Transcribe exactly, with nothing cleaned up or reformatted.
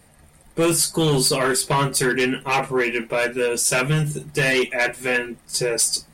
Both schools are sponsored and operated by the Seventh-day Adventist